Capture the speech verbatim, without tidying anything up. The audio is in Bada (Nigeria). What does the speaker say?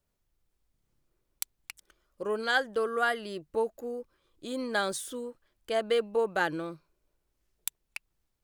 Ronaldo lwali poku inansu kebebobano.